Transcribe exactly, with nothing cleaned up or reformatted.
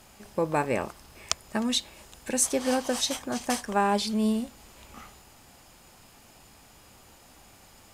pobavil. Tam už prostě bylo to všechno tak vážný.